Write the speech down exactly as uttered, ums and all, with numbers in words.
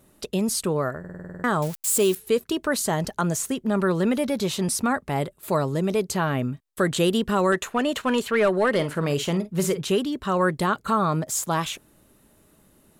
in-store. Now, save fifty percent on the Sleep Number Limited Edition Smart Bed for a limited time. For J D Power twenty twenty-three award information, visit j d power dot com slash